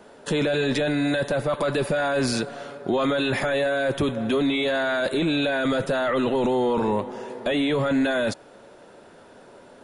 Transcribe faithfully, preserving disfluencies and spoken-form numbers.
دخل الجنة فقد فاز وما الحياة الدنيا إلا متاع الغرور. أيها الناس،